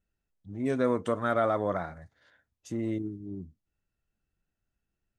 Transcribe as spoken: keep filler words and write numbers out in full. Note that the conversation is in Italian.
Io devo tornare a lavorare. Ci